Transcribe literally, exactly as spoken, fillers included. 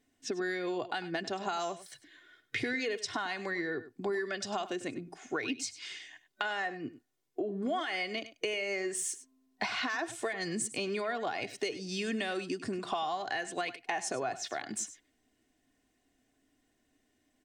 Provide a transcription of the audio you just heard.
through a mental health period of time where your where your mental health isn't great. Um, one is have friends in your life that you know you can call as like S O S friends.